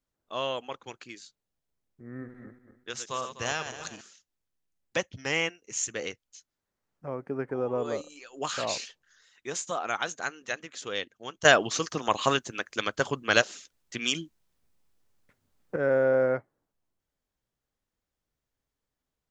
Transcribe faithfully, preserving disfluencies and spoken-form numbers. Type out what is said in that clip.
اه مارك ماركيز. مم. يا اسطى ده مخيف. باتمان السباقات. هو كده كده، لا لا. وي- صعب. وحش. يا اسطى انا عايز عندي عندك سؤال، هو انت وصلت لمرحله انك لما تاخد ملف تميل؟ أه